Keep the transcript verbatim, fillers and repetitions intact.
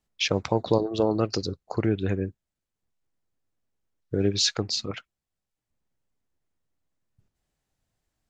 Şampuan kullandığım zamanlarda da kuruyordu hemen. Öyle bir sıkıntısı var.